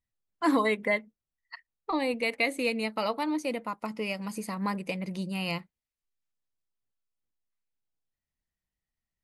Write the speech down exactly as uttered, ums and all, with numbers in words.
Oh my God. Oh my God, kasihan ya. Kalau aku kan masih ada papa tuh yang masih sama gitu energinya ya.